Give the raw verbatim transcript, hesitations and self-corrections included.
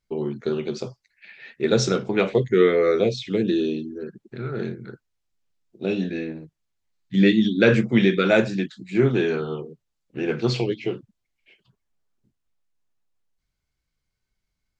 pour une connerie comme ça. Et là, c'est la première fois que euh, là, celui-là, il est, il est- ouais, là, il est, il est, il- là, du coup, il est malade, il est tout vieux, mais, euh, mais il a bien survécu.